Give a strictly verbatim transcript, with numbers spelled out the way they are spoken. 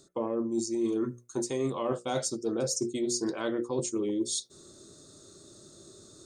Farm Museum containing artifacts of domestic use and agricultural use.